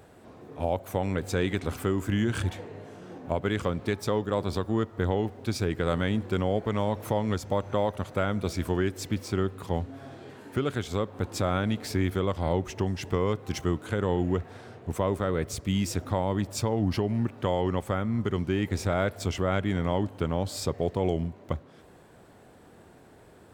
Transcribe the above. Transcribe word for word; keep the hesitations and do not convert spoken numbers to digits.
Angefangen hat es eigentlich viel früher. Aber ich könnte jetzt auch gerade so gut behaupten, es hat am einen oben angefangen, ein paar Tage nachdem, dass ich von Witzbi zurückkam. Vielleicht war es etwa zehn Uhr, vielleicht eine halbe Stunde später, spielt keine Rolle. Auf jeden Fall hatte es Speisen wie Zoll, Schummertal, November und ich ein Herz so schwer wie einen alten, nassen Bodenlumpen.